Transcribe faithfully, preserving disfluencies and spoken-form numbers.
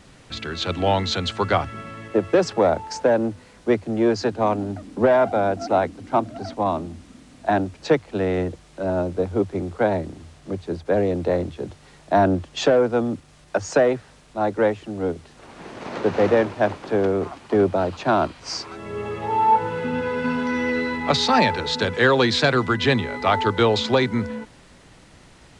had long since forgotten. If this works, then we can use it on rare birds like the trumpeter swan, and particularly uh, the whooping crane, which is very endangered, and show them a safe migration route that they don't have to do by chance. A scientist at Airlie Center, Virginia, Doctor Bill Sladen,